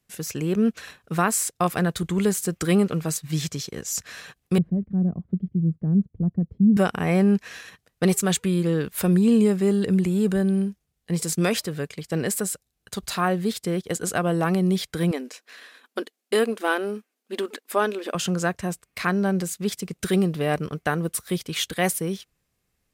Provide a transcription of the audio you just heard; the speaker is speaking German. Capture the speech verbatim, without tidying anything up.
fürs Leben, was auf einer To-Do-Liste dringend und was wichtig ist. Mir fällt gerade auch wirklich dieses ganz Plakative ein. Wenn ich zum Beispiel Familie will im Leben, wenn ich das möchte wirklich, dann ist das total wichtig. Es ist aber lange nicht dringend. Und irgendwann, wie du vorhin, glaube ich, auch schon gesagt hast, kann dann das Wichtige dringend werden und dann wird es richtig stressig.